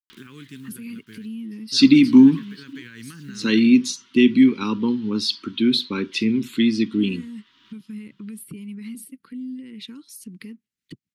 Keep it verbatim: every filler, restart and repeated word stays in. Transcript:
City Boo, Saeed's debut album, was produced by Tim Friese Greene. بس يعني بحس كل شخص بجد